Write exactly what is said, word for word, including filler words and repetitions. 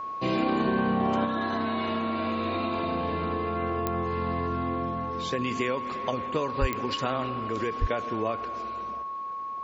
Zenideok autor da ikusten gure pekatuak